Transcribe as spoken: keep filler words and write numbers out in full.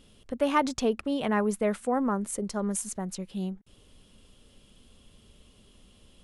But they had to take me, and I was there four months until Missus Spencer came.